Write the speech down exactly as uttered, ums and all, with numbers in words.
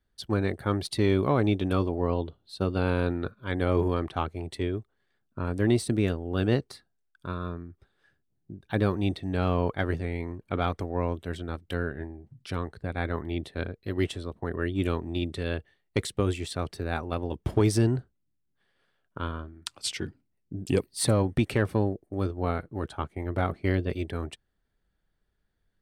It's when it comes to, oh, I need to know the world so then I know who I'm talking to. Uh, there needs to be a limit. Um, I don't need to know everything about the world. There's enough dirt and junk that I don't need to. It reaches a point where you don't need to expose yourself to that level of poison. Um, That's true. Yep. So be careful with what we're talking about here, that you don't